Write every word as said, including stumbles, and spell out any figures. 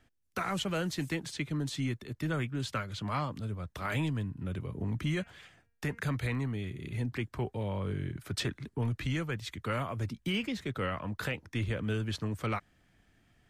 der har jo så været en tendens til, kan man sige, at, at det der jo ikke blevet snakket så meget om, når det var drenge, men når det var unge piger, den kampagne med henblik på at øh, fortælle unge piger, hvad de skal gøre, og hvad de ikke skal gøre omkring det her med, hvis nogen forlanger